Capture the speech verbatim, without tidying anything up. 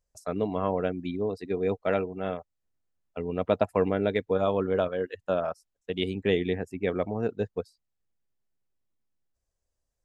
pasando más ahora en vivo, así que voy a buscar alguna, alguna plataforma en la que pueda volver a ver estas series increíbles, así que hablamos de- después.